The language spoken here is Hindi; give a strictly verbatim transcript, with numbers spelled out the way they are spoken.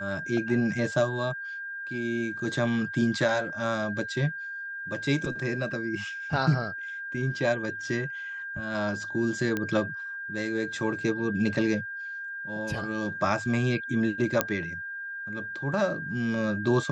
अ, एक दिन ऐसा हुआ कि कुछ हम तीन चार अ, बच्चे बच्चे ही तो थे ना तभी। हाँ हाँ। तीन चार बच्चे अ, स्कूल से मतलब बैग वैग छोड़ के वो निकल गए। अच्छा। और पास में ही एक इमली का पेड़ है, मतलब थोड़ा दो